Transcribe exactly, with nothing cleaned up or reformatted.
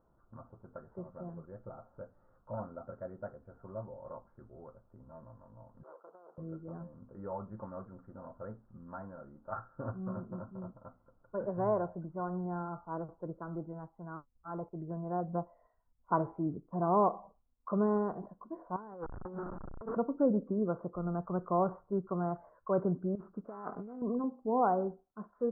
una società che sta sì, sì. così a classe, con la precarietà che c'è sul lavoro, figurati, no, no, no, no, completamente. Io oggi come oggi un figlio non lo farei mai nella vita. Mm-hmm. Poi è vero che bisogna fare questo ricambio generazionale, che bisognerebbe fare figli, però come, cioè, come fai? È troppo proibitivo secondo me, come costi, come, come tempistica, non, non puoi, assolutamente